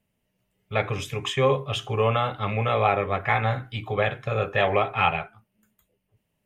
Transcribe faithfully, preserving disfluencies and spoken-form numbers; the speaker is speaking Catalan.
La construcció es corona amb una barbacana i coberta de teula àrab.